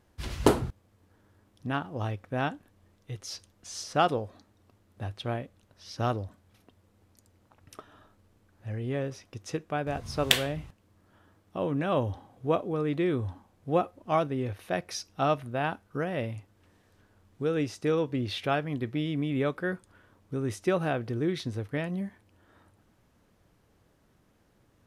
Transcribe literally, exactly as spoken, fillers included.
Not like that. It's subtle. That's right, subtle. There he is. Gets hit by that subtle ray. Oh no, what will he do? What are the effects of that ray? Will he still be striving to be mediocre? Will he still have delusions of grandeur?